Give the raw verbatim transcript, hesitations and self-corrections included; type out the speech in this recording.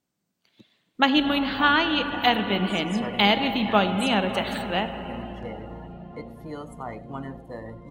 Mae hi'n mwynhau erbyn hyn, er iddi boeni ar y dechrau. It feels like one of the